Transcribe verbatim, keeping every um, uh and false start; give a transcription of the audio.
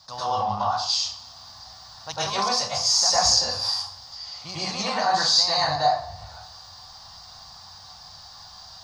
a little much. Like, like it was excessive. You, you need to understand that